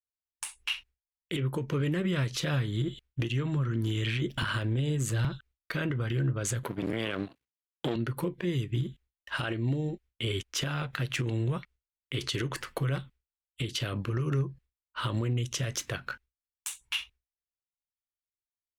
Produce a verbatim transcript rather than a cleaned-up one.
Ebikopo bina bya chai biri omu runyiriri aha meeza kandi bariyo nibaza kubinyweramu. Omu bikopo ebi harimu ekya kacungwa, ekirikutukura, ekya bururu hamwe n'ekya kitaka.